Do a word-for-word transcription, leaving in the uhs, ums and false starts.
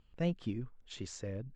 "Thank you," she said.